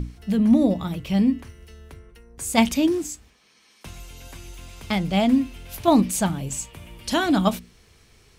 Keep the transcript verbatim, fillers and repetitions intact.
the More icon, Settings, and then Font Size. Turn off